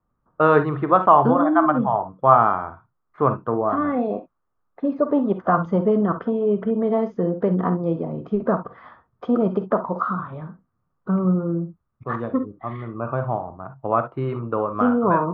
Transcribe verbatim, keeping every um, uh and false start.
เออยิมคิดว่าซองอืพวกนั้นน่ะมันหอมมกว่าส่วนตัวใช่นะพี่ก็ไปหยิบตามเซเว่นนะพี่พี่ไม่ได้ซื้อเป็นอันใหญ่ๆที่แบบที่ในติ๊กต็อกเขาขายอ่ะเออส่วนใหญ่ดีเพราะมันไม่ค่อยหอมอะเพราะว่าที่มันโดนมาก็แบบจริงเหรอ